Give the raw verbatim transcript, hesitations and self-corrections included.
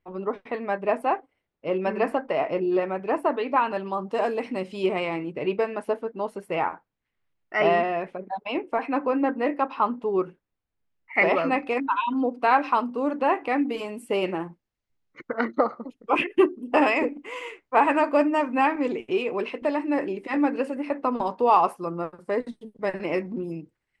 بنروح المدرسة. مم. المدرسة بتاع المدرسة بعيدة عن المنطقة اللي احنا فيها، يعني تقريبا مسافة نص ساعة. ايوه. آه فتمام، فاحنا كنا بنركب حنطور. حلو قوي. فاحنا كان عمو بتاع الحنطور ده كان بينسانا. تمام. فاحنا كنا بنعمل ايه، والحتة اللي احنا اللي فيها المدرسة دي حتة مقطوعة اصلا، ما فيهاش بني ادمين.